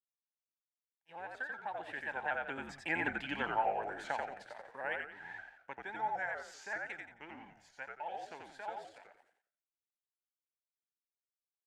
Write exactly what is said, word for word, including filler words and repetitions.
You have certain publishers that'll have booths in the dealer hall where they're selling stuff, right? But then they'll have second booths that also sell stuff.